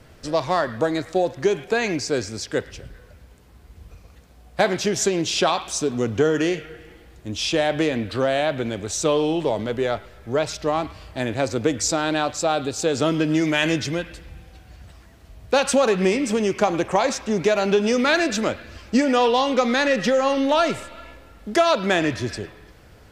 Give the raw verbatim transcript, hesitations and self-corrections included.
The heart bringeth forth good things, says the Scripture. Haven't you seen shops that were dirty and shabby and drab and they were sold, or maybe a restaurant, and it has a big sign outside that says under new management? That's what it means when you come to Christ. You get under new management. You no longer manage your own life. God manages it.